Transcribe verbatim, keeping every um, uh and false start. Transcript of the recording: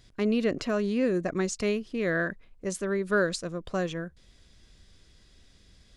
I needn't tell you that my stay here is the reverse of a pleasure.